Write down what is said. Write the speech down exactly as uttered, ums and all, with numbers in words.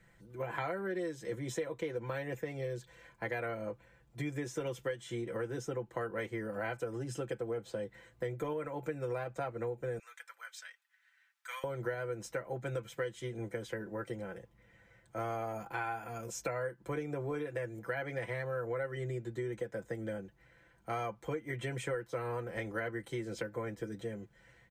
However it is, if you say, okay, the minor thing is I got to do this little spreadsheet or this little part right here, or I have to at least look at the website, then go and open the laptop and open and look at the website. Go and grab and start, open the spreadsheet and start working on it. Uh, uh, start putting the wood and then grabbing the hammer or whatever you need to do to get that thing done. Uh, put your gym shorts on and grab your keys and start going to the gym.